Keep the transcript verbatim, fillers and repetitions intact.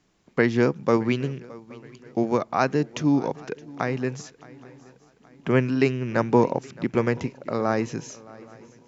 pressure by winning over other two of the island's dwindling number of diplomatic allies.